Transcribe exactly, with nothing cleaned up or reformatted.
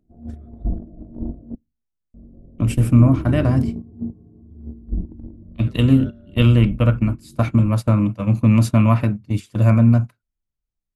انا شايف ان هو حلال عادي. انت ايه اللي إيه اللي يجبرك انك تستحمل؟ مثلا انت ممكن مثلا واحد يشتريها منك